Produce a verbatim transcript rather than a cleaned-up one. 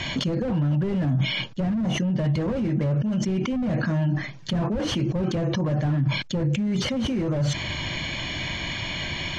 개가 망배는 야나 슌다 대화유배 본제 때문에 간 자고시 고자 토바당 자규 체시요가